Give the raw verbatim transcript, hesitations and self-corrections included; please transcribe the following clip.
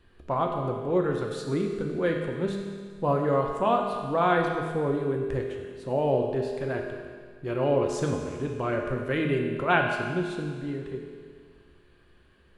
but on the borders of sleep and wakefulness, while your thoughts rise before you in pictures, all disconnected, yet all assimilated by a pervading gladsomeness and beauty.